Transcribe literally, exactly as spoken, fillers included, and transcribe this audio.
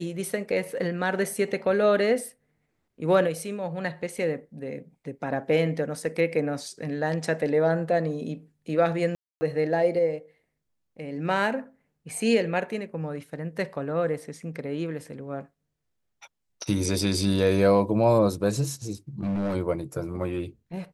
y dicen que es el mar de siete colores. Y bueno, hicimos una especie de, de- de parapente o no sé qué, que nos en lancha te levantan y, y- y vas viendo desde el aire el mar. Y sí, el mar tiene como diferentes colores, es increíble ese lugar. Sí, sí, sí, sí, he ido como dos veces, es muy bonito, es muy, Es